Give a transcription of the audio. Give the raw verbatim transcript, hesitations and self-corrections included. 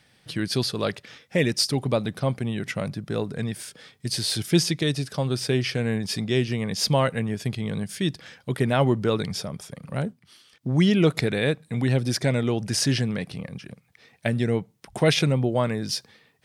It's also like, hey, let's talk about the company you're trying to build. And if it's a sophisticated conversation and it's engaging and it's smart and you're thinking on your feet, okay, now we're building something, right? We look at it and we have this kind of little decision-making engine. And, you know, question number one is,